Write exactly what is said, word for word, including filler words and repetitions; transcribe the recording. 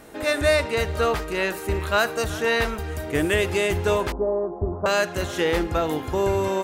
כנגד תוקף שמחת השם, כנגד תוקף שמחת השם ברוך הוא.